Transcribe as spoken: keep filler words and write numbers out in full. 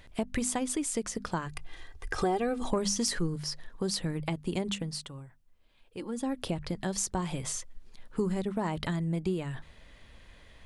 At precisely six o'clock, the clatter of horses' hooves was heard at the entrance door. It was our captain of Spahis, who had arrived on Medea.